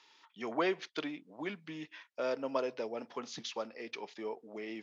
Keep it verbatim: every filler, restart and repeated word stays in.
Your wave three will be uh, no matter the one point six one eight of your wave